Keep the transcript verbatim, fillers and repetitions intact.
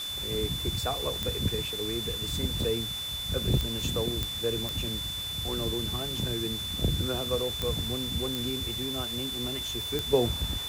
uh, takes that little bit of pressure away, but at the same time everything is still very much in on our own hands now, and, and we have our offer one, one game to do that, ninety minutes of football.